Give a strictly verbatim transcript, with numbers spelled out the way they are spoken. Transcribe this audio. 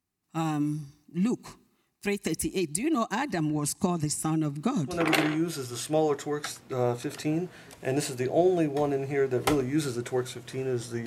um, Luke three thirty-eight. Do you know Adam was called the son of God? The one everybody uses is the smaller Torx uh, fifteen, and this is the only one in here that really uses the Torx fifteen is the